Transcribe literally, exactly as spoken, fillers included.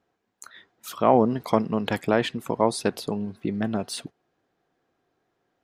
Frauen konnten unter gleichen Voraussetzungen wie Männer zu